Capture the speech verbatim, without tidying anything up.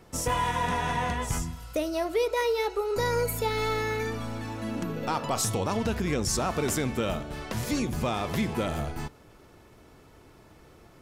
Tenham vida em abundância. A Pastoral da Criança apresenta Viva a Vida.